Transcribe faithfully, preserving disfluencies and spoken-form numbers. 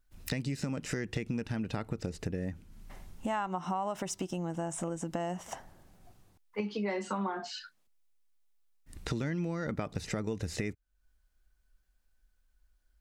Thank you so much for taking the time to talk with us today. Yeah, mahalo for speaking with us, Elizabeth. Thank you guys so much. To learn more about the struggle to save